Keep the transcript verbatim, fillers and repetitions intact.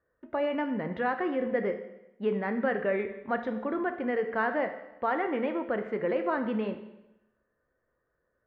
பயணம் நன்றாக இருந்தது. என் நண்பர்கள் மற்றும் குடும்பத்தினருக்காக பல நினைவு பரிசுகளை வாங்கினேன்.